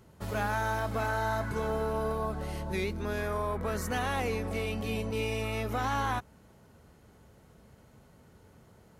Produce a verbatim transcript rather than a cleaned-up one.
Про бабло, ведь мы оба знаем, деньги не важны.